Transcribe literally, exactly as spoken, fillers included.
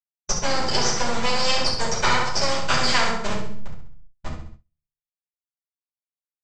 Food is convenient but often unhealthy.